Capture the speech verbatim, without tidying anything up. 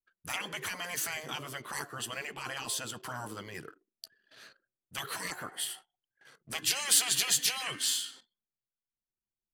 They don't become anything other than crackers when anybody else says a prayer over them either. They're crackers. The juice is just juice.